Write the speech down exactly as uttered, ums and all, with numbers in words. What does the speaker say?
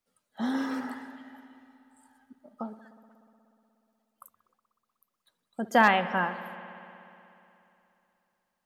ก็ เข้าใจค่ะ